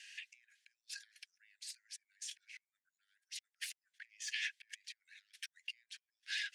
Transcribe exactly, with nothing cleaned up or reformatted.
Ian and Bills for Rams Thursday night special, number nine versus number four piece, fifty-two and a half point game total.